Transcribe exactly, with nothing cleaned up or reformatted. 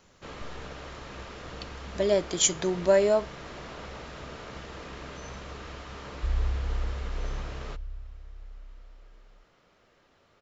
блядь, ты че долбоеб?